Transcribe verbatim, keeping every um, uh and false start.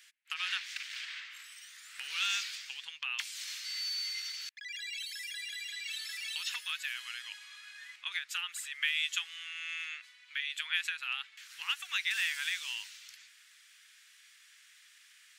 大爆炸。冇啦，普通爆。我抽過一隻喎呢個。OK， 暫時未中未中 S S 啊，畫風係幾靚啊呢個。